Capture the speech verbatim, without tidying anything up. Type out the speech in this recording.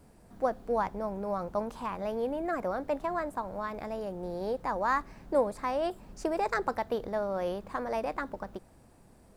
ปวดปวดหน่วงหน่วงตรงแขนอะไรอย่างนี้นิดหน่อยแต่ว่ามันเป็นแค่วันสองวันอะไรอย่างนี้แต่ว่าหนูใช้ชีวิตได้ตามปกติเลยทำอะไรได้ตามปกติ